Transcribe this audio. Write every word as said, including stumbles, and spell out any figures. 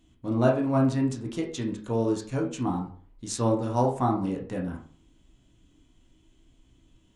When Levin went into the kitchen to call his coachman, he saw the whole family at dinner.